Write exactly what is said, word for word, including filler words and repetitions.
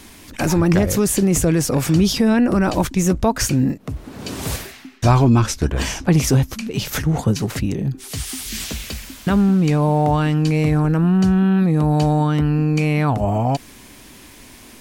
Also mein Geil. Herz wusste nicht, soll es auf mich hören oder auf diese Boxen? Warum machst du das? Weil ich so, ich fluche so viel.